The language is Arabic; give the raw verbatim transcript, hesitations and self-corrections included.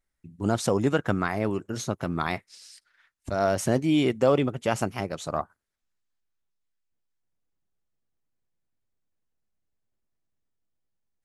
منافسه، والليفر كان معاه والارسنال كان معاه. فالسنه دي الدوري ما كانش احسن حاجه بصراحه.